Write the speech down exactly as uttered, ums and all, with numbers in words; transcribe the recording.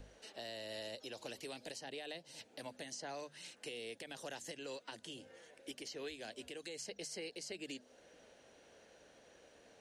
eh, y los colectivos empresariales hemos pensado que qué mejor hacerlo aquí y que se oiga, y creo que ese, ese, ese grito